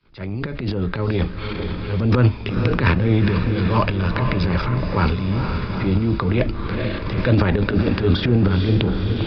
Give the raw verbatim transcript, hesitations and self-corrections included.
tránh các cái giờ cao điểm, vân vân. Tất cả đây được gọi là các cái giải pháp quản lý cái nhu cầu điện thì cần phải được thực hiện thường xuyên và liên tục.